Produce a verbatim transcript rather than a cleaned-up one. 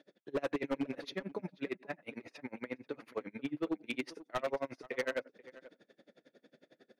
La denominación completa en ese momento fue Middle East Urban Air.